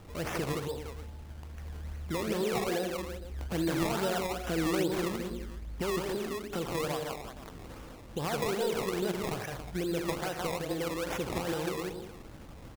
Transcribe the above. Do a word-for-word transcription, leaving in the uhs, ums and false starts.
والسفر، لأنه يعلم أن هذا الموسم موسم الخيرات، وهذا الموسم نفحة من نفحات ربنا سبحانه